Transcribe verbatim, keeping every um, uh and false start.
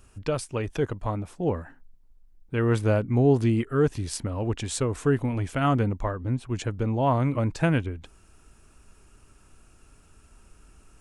Dust lay thick upon the floor. There was that mouldy, earthy smell which is so frequently found in apartments which have been long untenanted.